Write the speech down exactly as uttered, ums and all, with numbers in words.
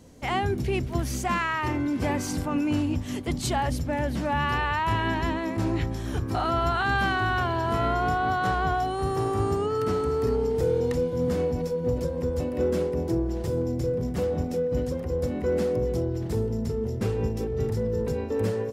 And people sang just for me, the church bells rang. Oh,